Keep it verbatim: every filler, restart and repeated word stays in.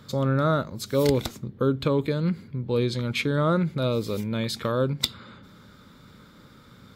Next one or not, let's go with Bird Token, Blazing Acheron. That was a nice card.